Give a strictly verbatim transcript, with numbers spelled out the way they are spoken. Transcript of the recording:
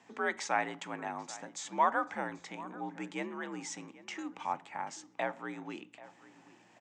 Super excited to announce that Smarter Parenting will begin releasing two podcasts every week.